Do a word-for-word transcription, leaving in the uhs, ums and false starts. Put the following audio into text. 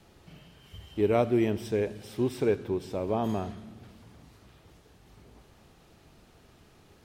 i radujem se susretu sa vama